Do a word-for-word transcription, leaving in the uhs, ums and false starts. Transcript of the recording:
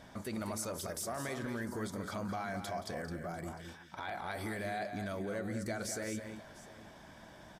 I'm thinking to myself, like, Sergeant Major of the Marine Corps is going to come by and talk to everybody. I, I hear that, you know, whatever he's got to say.